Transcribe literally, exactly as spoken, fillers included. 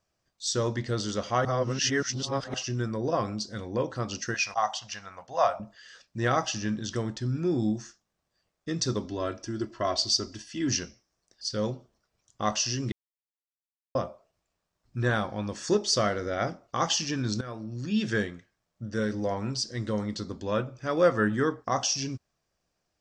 So because there's a high concentration of oxygen in the lungs and a low concentration of oxygen in the blood, the oxygen is going to move into the blood through the process of diffusion. So oxygen gets into the blood. Now on the flip side of that, oxygen is now leaving the lungs and going into the blood. However, your oxygen